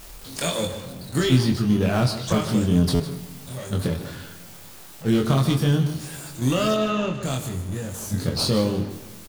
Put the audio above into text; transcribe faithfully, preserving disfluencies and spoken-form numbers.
Uh-oh. Green. Easy for me to ask, hard for you to answer. Right. Okay. Are you a coffee fan? Love coffee, yes. Okay, so